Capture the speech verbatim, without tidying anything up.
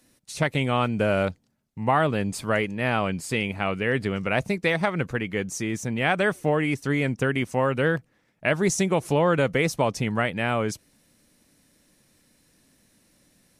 checking on the Marlins right now and seeing how they're doing, but I think they're having a pretty good season. Yeah, they're forty-three and thirty-four. They're every single Florida baseball team right now is